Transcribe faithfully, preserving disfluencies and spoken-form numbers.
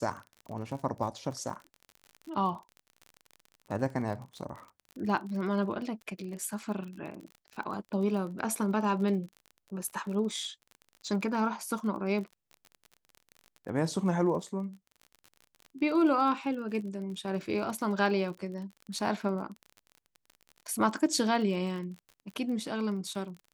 ساعة هو أنا شايف أربعتاشر ساعة اه فده كان عيبها بصراحة. لا ما انا بقول لك السفر في اوقات طويله اصلا بتعب منه ما بستحملوش، عشان كده هروح السخنه قريبه. طب هي السخنة حلوة أصلا؟ بيقولوا اه حلوه جدا مش عارف ايه، اصلا غاليه وكده مش عارفه بقى، بس ما اعتقدش غاليه يعني، اكيد مش اغلى من شرم.